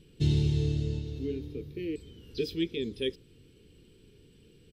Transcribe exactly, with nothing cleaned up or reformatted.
With the pig. This weekend, Texas.